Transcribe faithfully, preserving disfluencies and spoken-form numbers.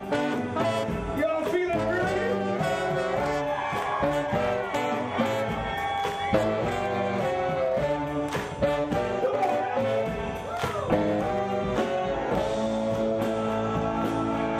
Y'all feeling ready?